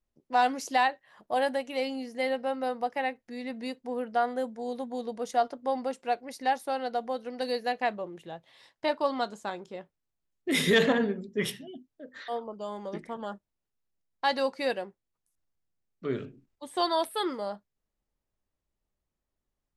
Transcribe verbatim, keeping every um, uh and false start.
Varmışlar. Oradakilerin yüzlerine bön bön bakarak büyülü büyük buhurdanlığı buğulu buğulu boşaltıp bomboş bırakmışlar. Sonra da Bodrum'da gözden kaybolmuşlar. Pek olmadı sanki. Yani bir tık. Olmadı olmadı tamam. Hadi okuyorum. Buyurun. Bu son olsun mu?